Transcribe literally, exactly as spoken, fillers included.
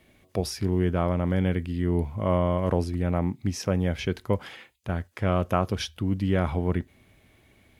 posiluje, dáva nám energiu, rozvíja nám myslenie a všetko, tak táto štúdia hovorí